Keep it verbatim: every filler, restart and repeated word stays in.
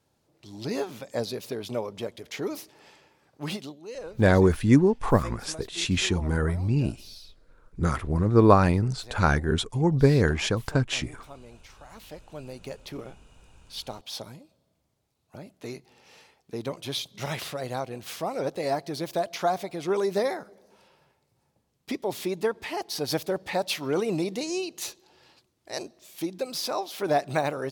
live as if there's no objective truth. We live. Now, if you will promise that she shall marry me, not one of the lions, tigers, or bears shall touch you. Traffic when they get to a stop sign, right? They they don't just drive right out in front of it. They act as if that traffic is really there. People feed their pets as if their pets really need to eat, and feed themselves for that matter.